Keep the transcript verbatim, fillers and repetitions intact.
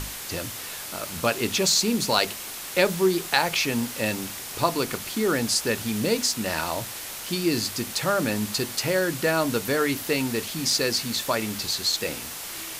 him. Uh, but it just seems like every action and public appearance that he makes now, he is determined to tear down the very thing that he says he's fighting to sustain.